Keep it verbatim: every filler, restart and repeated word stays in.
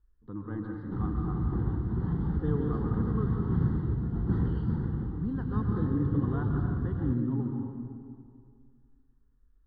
ottanut Rangersin kanssa. Seuraava kysymys. Millä kapteenin istulla lähtöisit Pekingin olympialaisiin?